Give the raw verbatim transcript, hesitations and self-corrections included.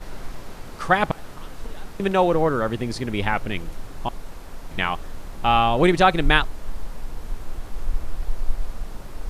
Crap. I don't even know what order everything's going to be happening now. Uh, we're going to be talking to Matt